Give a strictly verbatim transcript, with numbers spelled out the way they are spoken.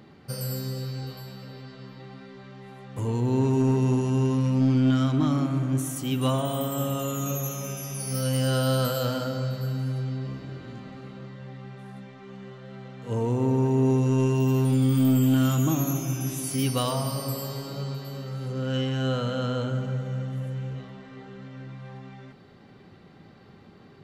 ओम नमः शिवाय। ओम नमः शिवाय।